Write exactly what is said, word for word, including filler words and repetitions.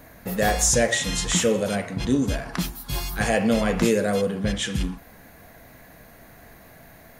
that section to show that I can do that. I had no idea that I would eventually